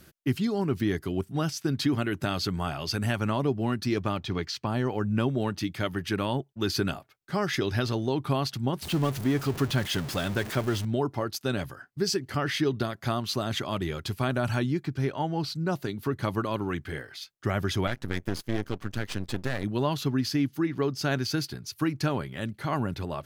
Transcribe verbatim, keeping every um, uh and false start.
If you own a vehicle with less than two hundred thousand miles and have an auto warranty about to expire or no warranty coverage at all, listen up. CarShield has a low-cost month-to-month vehicle protection plan that covers more parts than ever. Visit carshield.com slash audio to find out how you could pay almost nothing for covered auto repairs. Drivers who activate this vehicle protection today will also receive free roadside assistance, free towing, and car rental options.